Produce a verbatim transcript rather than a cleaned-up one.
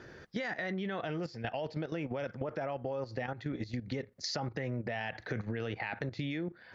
Yeah, and you know, and listen, ultimately what what that all boils down to is you get something that could really happen to you,